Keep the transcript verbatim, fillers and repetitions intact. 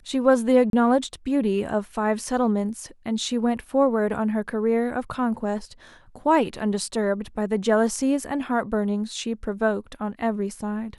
She was the acknowledged beauty of five settlements, and she went forward on her career of conquest quite undisturbed by the jealousies and heartburnings she provoked on every side.